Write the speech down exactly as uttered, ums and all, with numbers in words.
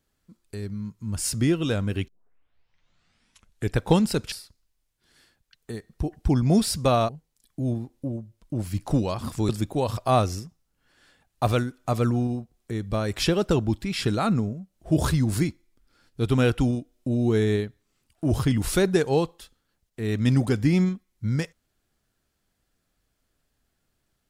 מסביר לאמריקאים את הקונספט. פולמוס בה הוא, הוא, הוא ויכוח, והוא ויכוח אז, אבל, אבל הוא, בהקשר התרבותי שלנו, הוא חיובי. זאת אומרת, הוא, הוא, הוא חילופי דעות מנוגדים מאוד.